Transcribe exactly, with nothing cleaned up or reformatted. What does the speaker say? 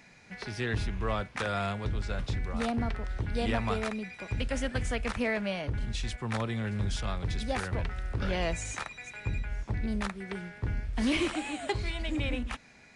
Si Zira, she brought, uh, what was that she brought? Yema po. Yema, Yema Pyramid po. Because it looks like a pyramid. And she's promoting her new song, which is yes, Pyramid. Right? Yes. Me nagdiling. Me nagdiling.